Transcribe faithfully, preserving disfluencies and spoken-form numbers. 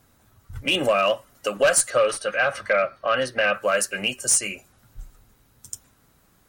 Meanwhile, the west coast of Africa on his map lies beneath the sea.